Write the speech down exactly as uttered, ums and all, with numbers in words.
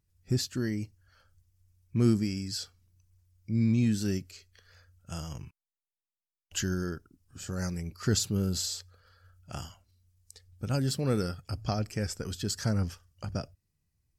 history, movies, music, um, culture surrounding Christmas. Uh, but I just wanted a, a podcast that was just kind of about